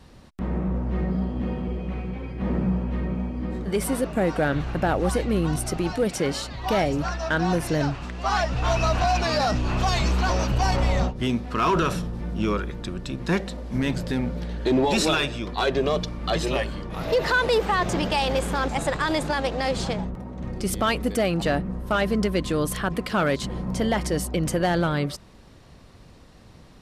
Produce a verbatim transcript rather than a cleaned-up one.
This is a programme about what it means to be British, gay and Muslim. Being proud of your activity, that makes them dislike you. I do not, I dislike do not. you. You can't be proud to be gay in Islam. It's an un-Islamic notion. Despite the danger, five individuals had the courage to let us into their lives.